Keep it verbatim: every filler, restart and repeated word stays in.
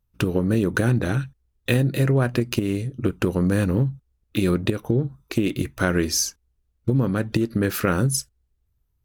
tuko me Uganda en irwatte ki lutuko meno i odiko ki i Paris, boma madit me France.